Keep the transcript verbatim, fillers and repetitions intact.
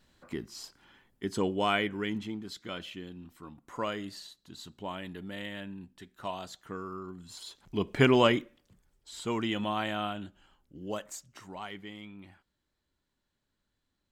It's, it's a wide-ranging discussion from price to supply and demand to cost curves, lepidolite, sodium ion, what's driving